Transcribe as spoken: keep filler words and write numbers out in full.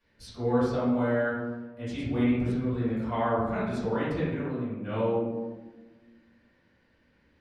score somewhere, and she's waiting presumably in the car. We're kind of disoriented. We don't really know